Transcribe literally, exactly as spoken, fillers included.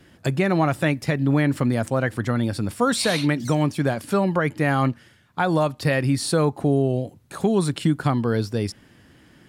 Again, I want to thank Ted Nguyen from The Athletic for joining us in the first segment, going through that film breakdown. I love Ted. He's so cool. Cool as a cucumber, as they say.